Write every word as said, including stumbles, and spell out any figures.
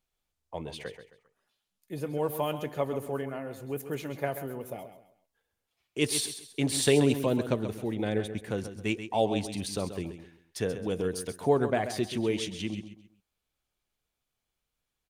on this trade. Is it more fun to cover the 49ers with Christian McCaffrey or without? It's insanely fun to cover the 49ers because they always do something to, whether it's the quarterback situation, Jimmy